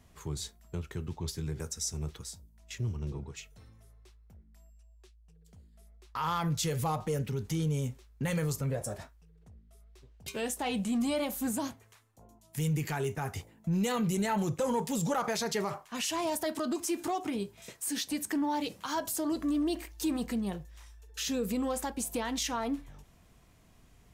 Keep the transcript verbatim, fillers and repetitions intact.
Fuz, pentru că eu duc un stil de viață sănătos și nu mănânc gogoși. Am ceva pentru tine, n-ai mai văzut în viața ta. Ăsta e din nerefuzat. Vin de calitate. Neam din neamul tău n-a pus gura pe așa ceva. Așa e, asta e producții proprii. Să știți că nu are absolut nimic chimic în el. Și vinul ăsta peste ani și ani